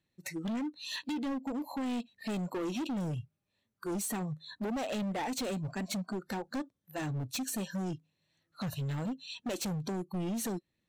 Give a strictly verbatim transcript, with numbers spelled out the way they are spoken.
thứ lắm, đi đâu cũng khoe, khen cô ấy hết lời. Cưới xong, bố mẹ em đã cho em một căn chung cư cao cấp và một chiếc xe hơi. Khỏi phải nói, mẹ chồng tôi quý rồi